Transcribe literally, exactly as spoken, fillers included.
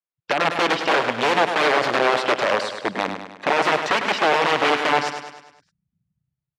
Dann empfehle ich dir auf jeden Fall unsere Newsletter auszuprobieren. Von unserer täglichen Morning Briefings